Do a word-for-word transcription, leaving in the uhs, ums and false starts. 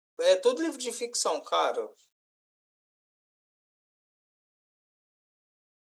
É todo livro de ficção, cara.